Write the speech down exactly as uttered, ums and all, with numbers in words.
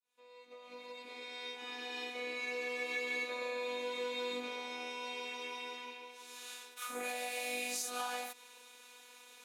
Praise life.